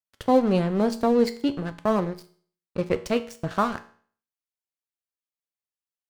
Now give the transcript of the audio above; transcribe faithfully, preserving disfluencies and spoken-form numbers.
told me I must always keep my promise, if it takes the hot."